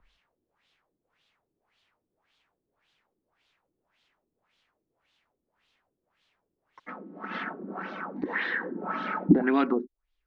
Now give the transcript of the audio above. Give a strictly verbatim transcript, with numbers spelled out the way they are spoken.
धन्यवाद दोस्त।